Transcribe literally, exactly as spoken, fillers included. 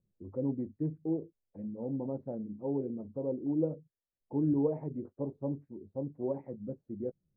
وكانوا بيتفقوا ان هم مثلا من اول المرتبه الاولى كل واحد يختار صنف صنف واحد بس بياكل